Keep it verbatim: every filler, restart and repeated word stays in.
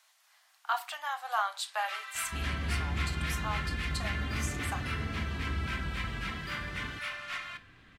After an avalanche buried the skiing resort, it was hard to determine its exact